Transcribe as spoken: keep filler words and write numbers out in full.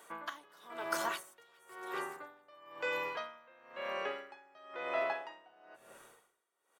Iconoclastic.